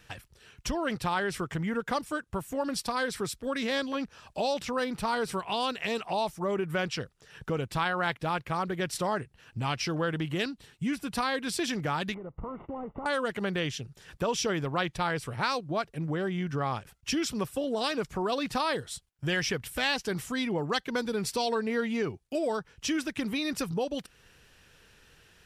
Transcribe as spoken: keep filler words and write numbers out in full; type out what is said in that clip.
Touring tires for commuter comfort, performance tires for sporty handling, all-terrain tires for on- and off-road adventure. Go to Tire Rack dot com to get started. Not sure where to begin? Use the Tire Decision Guide to get a personalized tire recommendation. They'll show you the right tires for how, what, and where you drive. Choose from the full line of Pirelli tires. They're shipped fast and free to a recommended installer near you. Or choose the convenience of mobile...